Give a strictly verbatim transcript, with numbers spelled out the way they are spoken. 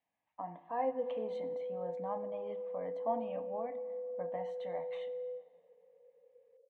On five occasions, he was nominated for a Tony Award for Best Direction.